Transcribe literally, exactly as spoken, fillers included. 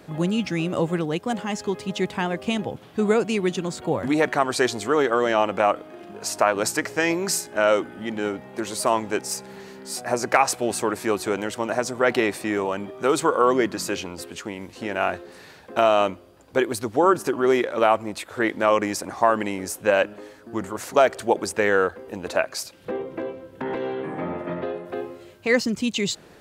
When You Dream over to Lakeland High School teacher Tyler Campbell, who wrote the original score. We had conversations really early on about stylistic things. Uh, you know, there's a song that's has a gospel sort of feel to it, and there's one that has a reggae feel, and those were early decisions between he and I. Um, but it was the words that really allowed me to create melodies and harmonies that would reflect what was there in the text. Harrison teachers